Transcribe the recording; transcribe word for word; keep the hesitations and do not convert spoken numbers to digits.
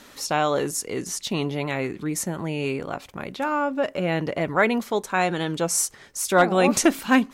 Style is is changing. I recently left my job and am writing full time, and I'm just struggling oh. to find